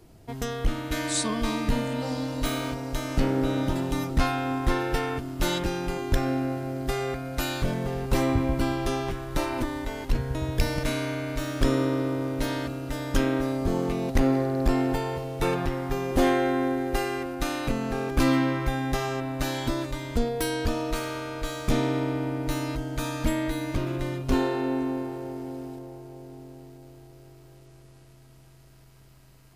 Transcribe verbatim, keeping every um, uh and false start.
Song of love.